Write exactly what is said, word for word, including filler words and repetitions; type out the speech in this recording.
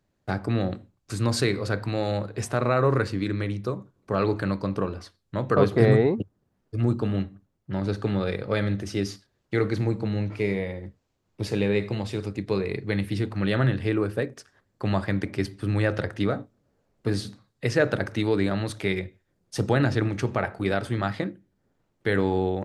Está como, pues no sé, o sea, como está raro recibir mérito por algo que no controlas, ¿no? Pero es, Ok, es muy, es muy común, ¿no? O sea, es como de, obviamente sí es, yo creo que es muy común que pues se le dé como cierto tipo de beneficio, como le llaman el halo effect, como a gente que es pues muy atractiva, pues ese atractivo, digamos que se pueden hacer mucho para cuidar su imagen, pero